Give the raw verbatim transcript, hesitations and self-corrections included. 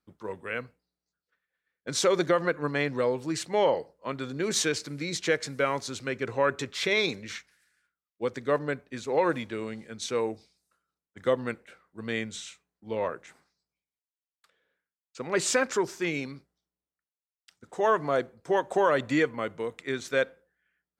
program. And so the government remained relatively small. Under the new system, these checks and balances make it hard to change what the government is already doing, and so the government remains large. So my central theme, the core of my core idea of my book is that